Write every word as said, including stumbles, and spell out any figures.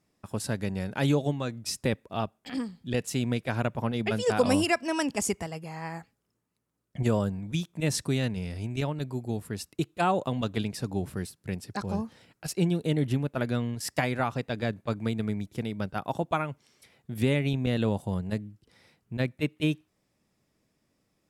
ako sa ganyan. Ayoko mag-step up. Let's say may kaharap ako na ibang tao. I feel ko, mahirap naman kasi talaga. Yon, weakness ko yan eh. Hindi ako nag-go first. Ikaw ang magaling sa go first principle. Ako? As in yung energy mo talagang skyrocket agad pag may namimit ka na ibang tao. Ako parang very mellow ako. Nag, nagtitake